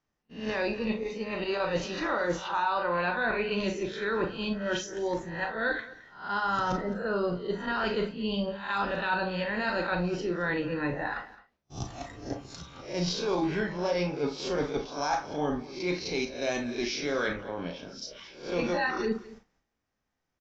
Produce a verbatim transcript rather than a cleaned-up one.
you know, even if you're seeing a video of a teacher or a child or whatever, everything is secure within your school's network. Um, and so it's not like it's being out and about on the internet, like on YouTube or anything like that. And so you're letting the sort of the platform dictate then the sharing permissions. So exactly. The,